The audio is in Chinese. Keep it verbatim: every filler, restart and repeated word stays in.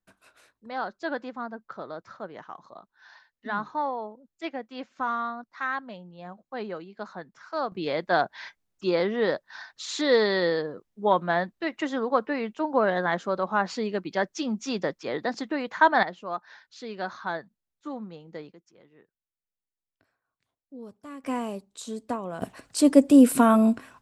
没有，这个地方的可乐特别好喝。然嗯后这个地方它每年会有一个很特别的节日，是我们对，就是如果对于中国人来说的话，是一个比较禁忌的节日，但是对于他们来说是一个很著名的一个节日。我大概知道了这个地方，